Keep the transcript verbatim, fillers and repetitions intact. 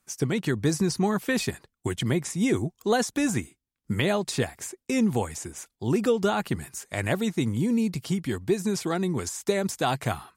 to make your business more efficient, which makes you less busy. Mail checks, invoices, legal documents, and everything you need to keep your business running with Stamps dot com.